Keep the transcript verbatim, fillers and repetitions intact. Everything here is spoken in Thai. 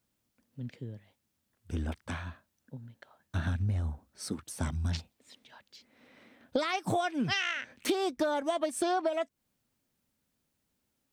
มันคืออะไรเบลลอตตาโอ้ my god อาหารแมวสูตรสามไหมสุดยอดจริงหลายคนที่เกิดว่าไปซื้อเบลลอต